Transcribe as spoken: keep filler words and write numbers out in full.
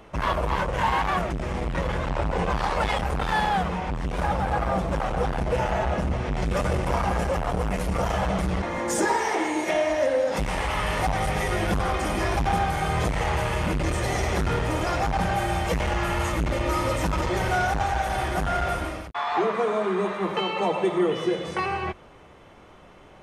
We're going to look for a film called Big Hero six.